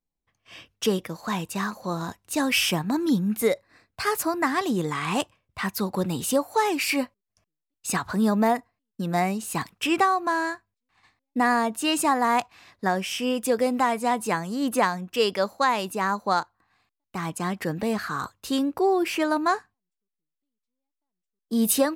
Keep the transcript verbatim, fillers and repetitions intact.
这个坏家伙叫什么名字？他从哪里来？他做过哪些坏事？小朋友们，你们想知道吗？那接下来，老师就跟大家讲一讲这个坏家伙。大家准备好听故事了吗？以前